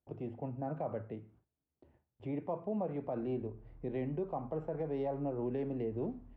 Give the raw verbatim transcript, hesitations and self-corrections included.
తీసుకుంటున్నాను కాబట్టి. జీడిపప్పు మరియు పల్లీలు ఈ రెండు కంపల్సరీగా వేయాలన్న రూల్ ఏమీ లేదు.